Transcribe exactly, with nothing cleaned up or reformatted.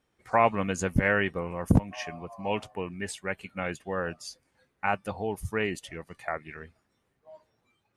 Problem is a variable or function with multiple misrecognized words. Add the whole phrase to your vocabulary.